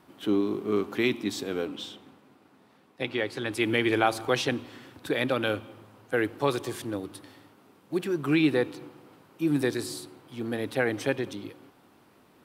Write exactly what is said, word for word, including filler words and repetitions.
to uh, create this awareness. Thank you, Excellency. And maybe the last question to end on a very positive note. Would you agree that even that this humanitarian tragedy